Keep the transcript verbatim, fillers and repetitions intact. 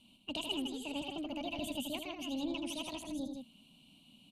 Aquest anunci serveix de convocatòria de licitació per al procediment negociat a l'extingit.